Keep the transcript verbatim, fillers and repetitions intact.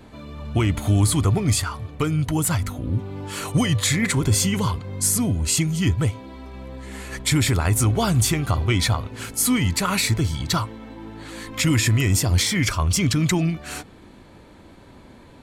为朴素的梦想奔波在途，为执着的希望夙兴夜寐。这是来自万千岗位上最扎实的倚仗，这是面向市场竞争中